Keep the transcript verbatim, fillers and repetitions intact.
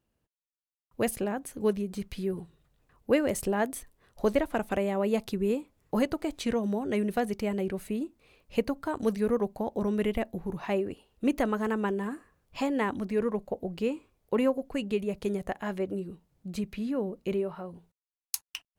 Westlands gũthiĩ G P U. Wĩ Westlands, hũthĩra barabara ya Waiyaki, ũhĩtũke Chiromo na University ya Nairobi, hĩtũka mũthiũrũrũko ũrũmĩrĩre Uhuru Highway. Mita magana mana, hena mũthiũrũrũko ũngĩ ũrĩa ũgũkũingĩria Kenyatta Avenue. G P U ĩrĩ o hau.